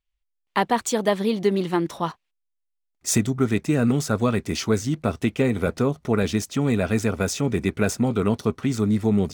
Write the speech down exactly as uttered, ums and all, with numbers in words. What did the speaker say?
À partir d'avril deux mille vingt-trois. C W T annonce avoir été choisi par T K Elevator pour la gestion et la réservation des déplacements de l'entreprise au niveau mondial.